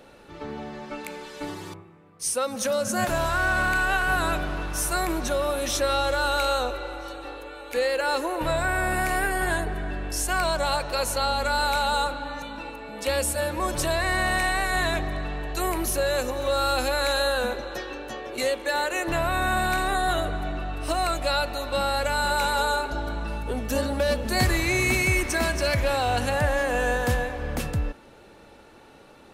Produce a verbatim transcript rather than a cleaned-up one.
समझो जरा समझो इशारा, तेरा हूँ मैं सारा का सारा। जैसे मुझे तुमसे हुआ है ये प्यार ना होगा दोबारा। दिल में तेरी जो जगह है